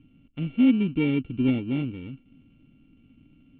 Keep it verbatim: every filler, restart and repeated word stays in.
I hardly dared to be out younger.